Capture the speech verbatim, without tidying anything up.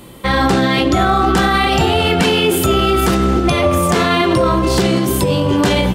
Now I know my